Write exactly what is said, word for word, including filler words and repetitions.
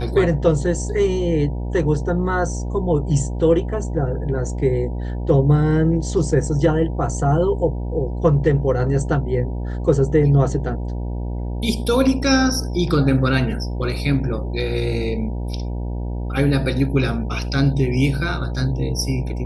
De Pero acuerdo. entonces, eh, ¿te gustan más como históricas, la- las que toman sucesos ya del pasado o, o contemporáneas también, cosas de no hace tanto? Históricas y contemporáneas. Por ejemplo, eh, hay una película bastante vieja, bastante, sí, que